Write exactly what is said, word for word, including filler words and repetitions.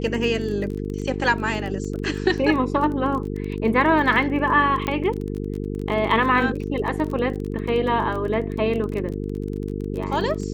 كده هي اللي بتحسيها بتلعب معانا لسه. أوكي ما شاء الله. أنتِ عارفة أنا عندي بقى حاجة، آآ أنا ما آه. عنديش للأسف ولاد خالة أو ولاد خال وكده. يعني خالص؟